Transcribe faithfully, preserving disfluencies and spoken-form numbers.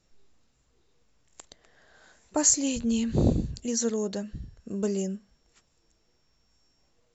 последние из рода блин